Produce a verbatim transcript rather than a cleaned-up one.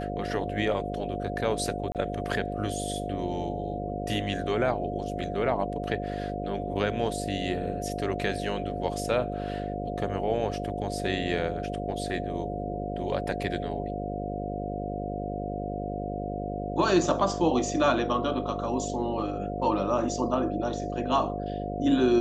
Aujourd'hui, un ton de cacao, ça coûte à peu près plus de dix mille dollars ou onze mille dollars à peu près. Donc vraiment, si, euh, si tu as l'occasion de voir ça au Cameroun, je te conseille, euh, je te conseille de, de attaquer de nouveau. Oui. Oui, ça passe fort ici, là. Les vendeurs de cacao sont, euh, oh là là, ils sont dans les villages, c'est très grave. Ils, euh,